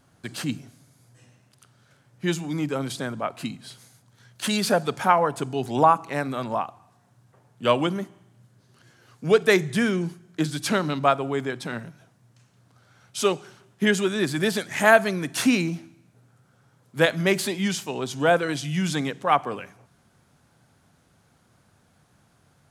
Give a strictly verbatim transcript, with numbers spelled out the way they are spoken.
the key. Here's what we need to understand about keys. Keys have the power to both lock and unlock. Y'all with me? What they do is determined by the way they're turned. So here's what it is. It isn't having the key that makes it useful. It's rather it's using it properly.